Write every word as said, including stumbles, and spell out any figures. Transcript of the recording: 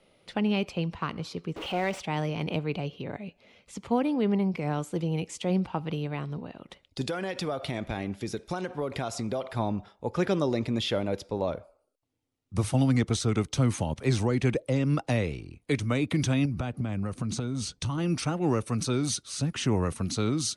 twenty eighteen partnership with Care Australia and Everyday Hero, supporting women and girls living in extreme poverty around the world. To donate to our campaign, visit planet broadcasting dot com or click on the link in the show notes below. The following episode of Tofop is rated M A. It may contain Batman references, time travel references, sexual references,